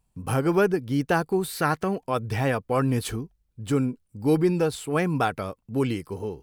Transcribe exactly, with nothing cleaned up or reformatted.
भगवद् गीताको सातौँ अध्याय पढ्नेछु, जुन गोविन्द स्वयंबाट बोलिएको हो।